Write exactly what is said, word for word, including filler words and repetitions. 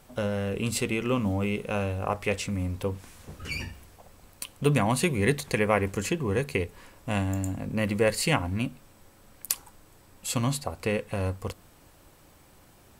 eh, inserirlo noi eh, a piacimento. Dobbiamo seguire tutte le varie procedure che eh, nei diversi anni sono state eh, portate.